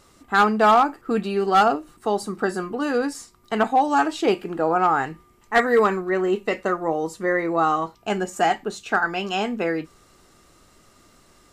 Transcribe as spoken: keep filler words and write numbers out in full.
Hound Dog, Who Do You Love, Folsom Prison Blues, and a whole lot of shaking going on. Everyone really fit their roles very well, and the set was charming and very